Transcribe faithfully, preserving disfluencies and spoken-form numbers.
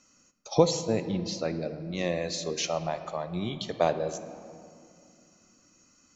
پست اینستاگرامی سوشا مکانی که بعد از